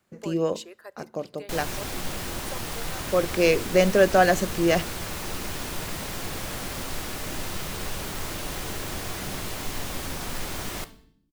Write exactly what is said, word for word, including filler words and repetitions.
objetivo a corto plazo, porque dentro de todas las actividades